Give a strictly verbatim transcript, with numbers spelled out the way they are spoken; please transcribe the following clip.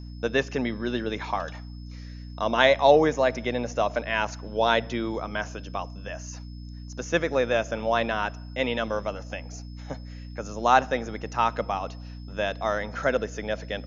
that this can be really, really hard. Um, I always like to get into stuff and ask, why do a message about this? Specifically this, and why not any number of other things? Because there's a lot of things that we could talk about that are incredibly significant